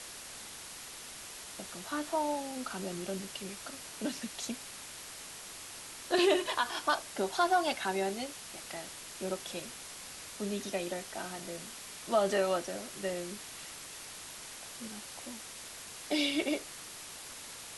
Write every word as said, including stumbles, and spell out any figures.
약간 화성 가면 이런 느낌일까? 그런 느낌? 아, 화, 그 화성에 가면은 약간 요렇게 분위기가 이럴까 하는. 맞아요, 맞아요. 네. 그렇고.